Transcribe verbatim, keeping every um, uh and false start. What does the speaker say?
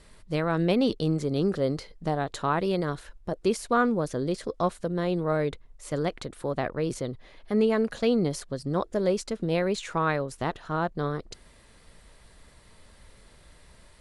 There are many inns in England that are tidy enough, but this one was a little off the main road, selected for that reason, and the uncleanness was not the least of Mary's trials that hard night.